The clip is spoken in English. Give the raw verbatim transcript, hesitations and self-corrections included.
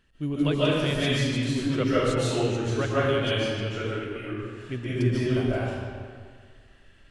We would, we would like, like to thank these two intrepid soldiers recognizing each other in the battle.